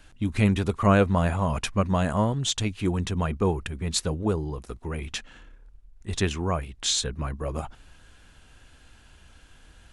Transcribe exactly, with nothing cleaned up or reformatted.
You came to the cry of my heart, but my arms take you into my boat against the will of the great. It is right, said my brother.